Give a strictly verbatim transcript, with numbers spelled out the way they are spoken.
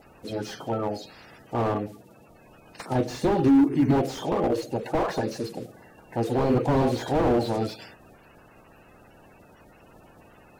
or squirrels. Um, I'd still do, even with squirrels, the peroxide system. Because one of the problems with squirrels was